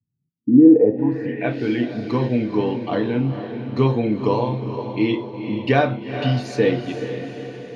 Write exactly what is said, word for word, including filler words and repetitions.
L'île est aussi appelée Gorongow Island, Gorongow et Gapiseg.